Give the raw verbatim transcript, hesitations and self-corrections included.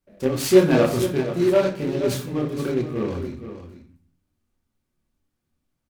sia nella prospettiva che nelle sfumature dei colori.